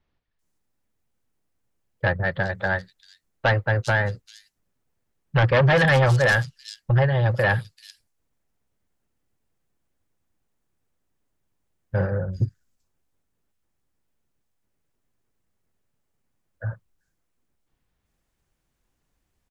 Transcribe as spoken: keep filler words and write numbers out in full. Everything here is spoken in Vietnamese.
Trời trời trời trời. Khoan khoan khoan. Mà kiểu ông thấy nó hay không cái đã? Ông thấy nó hay không cái đã? Ờ,